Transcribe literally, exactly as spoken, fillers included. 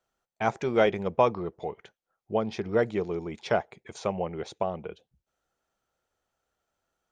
After writing a bug report, one should regularly check if someone responded.